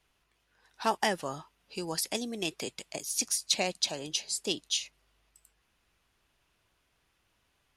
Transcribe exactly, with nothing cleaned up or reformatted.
However, he was eliminated at six chair challenge stage.